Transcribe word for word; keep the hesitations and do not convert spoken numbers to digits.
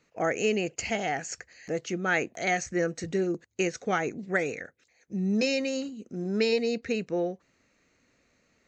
or any task that you might ask them to do is quite rare. Many, many people